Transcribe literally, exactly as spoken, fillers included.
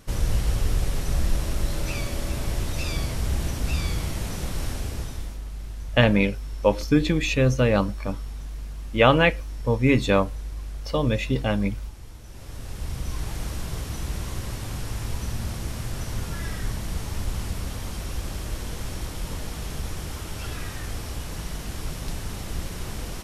Emil powstydził się za Janka. Janek powiedział, co myśli Emil.